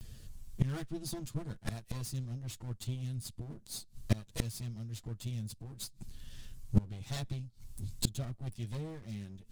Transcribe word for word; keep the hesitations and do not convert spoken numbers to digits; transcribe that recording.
Interact with us on Twitter at SM underscore TN Sports, at SM underscore TN Sports. We'll be happy to talk with you there, and